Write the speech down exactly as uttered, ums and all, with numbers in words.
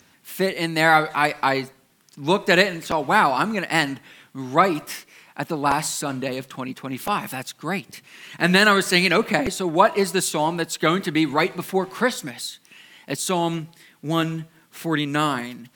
fit in there. I, I, I looked at it and saw, wow, I'm going to end right at the last Sunday of twenty twenty-five. That's great. And then I was thinking, okay, so what is the psalm that's going to be right before Christmas? It's Psalm one forty-nine.